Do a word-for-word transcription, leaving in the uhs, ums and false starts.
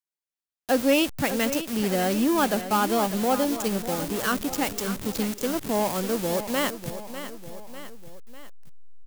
A great pragmatic leader, you are the father of modern Singapore, the architect in putting Singapore on the world map.